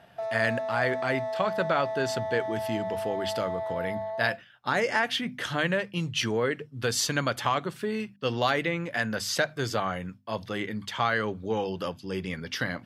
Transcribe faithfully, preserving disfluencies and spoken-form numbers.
And I, I talked about this a bit with you before we started recording, that I actually kind of enjoyed the cinematography, the lighting, and the set design of the entire world of Lady and the Tramp.